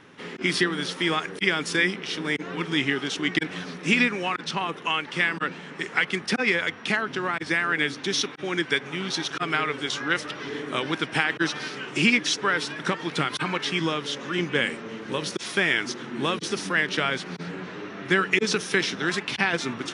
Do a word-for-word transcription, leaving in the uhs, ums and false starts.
He's here with his fiancée, Shailene Woodley, here this weekend. He didn't want to talk on camera. I can tell you, I characterize Aaron as disappointed that news has come out of this rift uh, with the Packers. He expressed a couple of times how much he loves Green Bay, loves the fans, loves the franchise. There is a fissure, there is a chasm between